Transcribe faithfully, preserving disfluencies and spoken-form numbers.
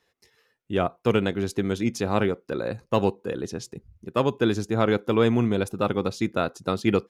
Ja todennäköisesti myös itse harjoittelee tavoitteellisesti. Ja tavoitteellisesti harjoittelu ei mun mielestä tarkoita sitä, että sitä on sidottu